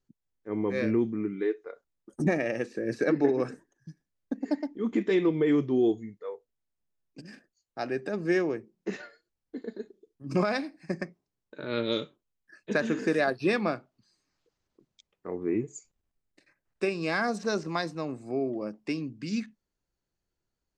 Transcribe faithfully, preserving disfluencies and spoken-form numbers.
É uma é. blue-bluleta. É, essa, essa é boa. E o que tem no meio do ovo, então? A letra V, ué. Não é? Uh... Você achou que seria a gema? Talvez. Tem asas, mas não voa. Tem bico,